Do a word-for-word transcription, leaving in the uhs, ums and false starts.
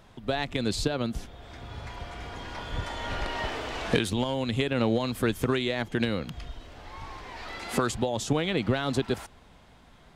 Back in the seventh. His lone hit in a one for three afternoon. First ball swinging, he grounds it to